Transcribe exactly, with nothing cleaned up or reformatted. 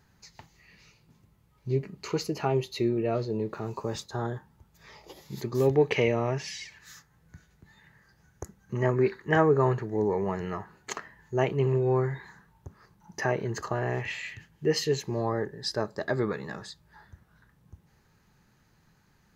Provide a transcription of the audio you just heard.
New Twisted Times two, that was a new conquest time. The Global Chaos. Now we now we're going to World War One now. Lightning War, Titans Clash. This is more stuff that everybody knows.